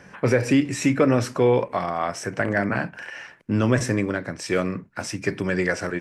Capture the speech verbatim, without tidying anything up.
O sea, sí, sí conozco a Zetangana, no me sé ninguna canción, así que tú me digas ahorita.